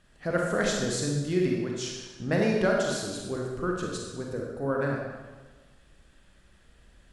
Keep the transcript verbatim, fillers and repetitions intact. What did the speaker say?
had a freshness and beauty which many duchesses would have purchased with their coronet.